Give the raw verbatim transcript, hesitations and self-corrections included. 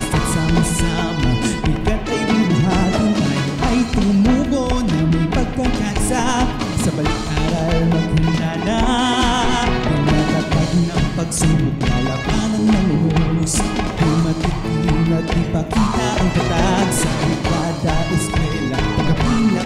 Sama-sama, bigat ay binuhatin tayo ay tumubo na may pagkakasa. Sa balik-aral maghanda na, ang natatag ng pagsubok, lalabanan ng lubos. Di matitin at ipakita ang tatag sa ipada, eskwela, pagkapin na